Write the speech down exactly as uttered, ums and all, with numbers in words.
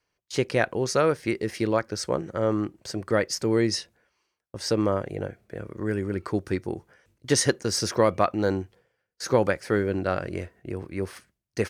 check out also if you if you like this one. Um, some great stories of some uh, you know really really cool people. Just hit the subscribe button and scroll back through, and uh, yeah, you'll you'll definitely